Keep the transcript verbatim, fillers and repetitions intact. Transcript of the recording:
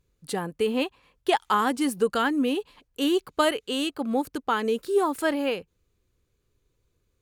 جانتے ہیں کہ آج اس دکان میں ایک پر ایک مفت پانے کی آفر ہے۔